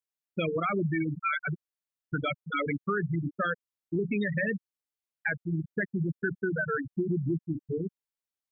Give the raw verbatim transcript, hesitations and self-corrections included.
So what I would do is, I, production, I would encourage you to start looking ahead at the sections of Scripture that are included with this book.